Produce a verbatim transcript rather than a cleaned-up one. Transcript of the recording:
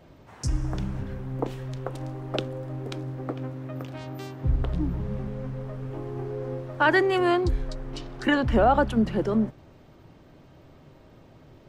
아드님은 그래도 대화가 좀 되던데.